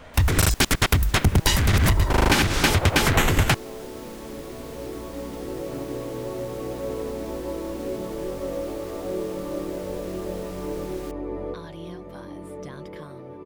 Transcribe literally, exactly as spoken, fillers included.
audio buzz dot com